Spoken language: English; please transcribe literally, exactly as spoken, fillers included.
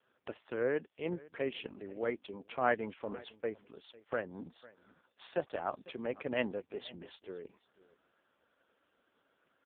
The third, impatiently waiting tidings from its faithless friends, set out to make an end of this mystery.